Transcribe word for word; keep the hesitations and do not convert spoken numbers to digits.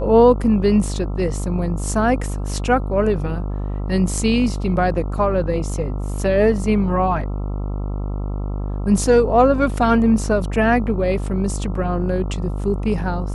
all convinced at this, and when Sikes struck Oliver and seized him by the collar, they said, "Serves him right." And so Oliver found himself dragged away from Mister Brownlow to the filthy house,